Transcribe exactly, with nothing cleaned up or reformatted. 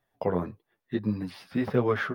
meqqren i d-nezdi tawacult.